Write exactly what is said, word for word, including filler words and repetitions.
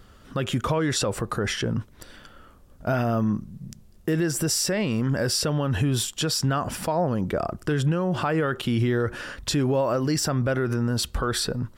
like you call yourself a Christian, um, it is the same as someone who's just not following God. There's no hierarchy here to, well, at least I'm better than this person.